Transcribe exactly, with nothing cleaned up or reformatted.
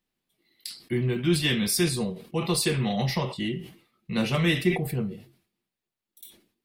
Une deuxième saison potentiellement en chantier n'a jamais été confirmée.